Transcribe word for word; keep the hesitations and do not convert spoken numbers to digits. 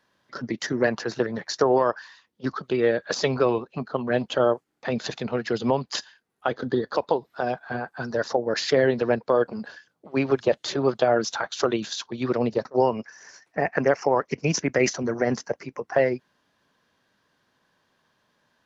could be two renters living next door. You could be a, a single income renter paying fifteen hundred euros a month. I could be a couple, uh, uh, and therefore we're sharing the rent burden. We would get two of Darrag's tax reliefs where you would only get one. Uh, and therefore it needs to be based on the rent that people pay.